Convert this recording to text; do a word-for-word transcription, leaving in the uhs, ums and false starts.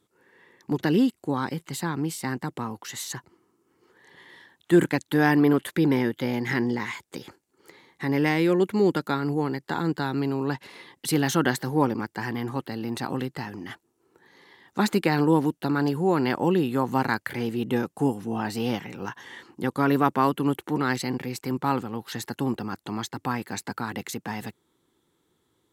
Mutta liikkua ette saa missään tapauksessa. Tyrkättyään minut pimeyteen hän lähti. Hänellä ei ollut muutakaan huonetta antaa minulle, sillä sodasta huolimatta hänen hotellinsa oli täynnä. Vastikään luovuttamani huone oli jo varakreivi de Courvoisierilla, joka oli vapautunut Punaisen Ristin palveluksesta tuntemattomasta paikasta kahdeksi päiväksi.